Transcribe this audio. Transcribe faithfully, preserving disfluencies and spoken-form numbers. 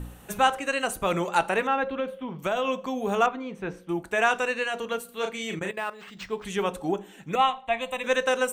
Zpátky tady na spawnu a tady máme tuhle tu velkou hlavní cestu, která tady jde na tuhle takový mini náměstíčko křižovatku. No a takhle tady vede tahle